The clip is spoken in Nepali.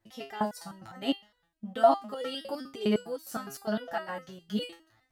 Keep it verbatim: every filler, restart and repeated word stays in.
लेखेका छन् भने डब गरिएको तेलुगु संस्करणका लागि गीत